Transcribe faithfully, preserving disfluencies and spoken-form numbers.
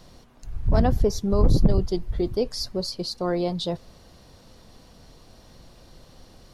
One of his most noted critics was historian Jeff.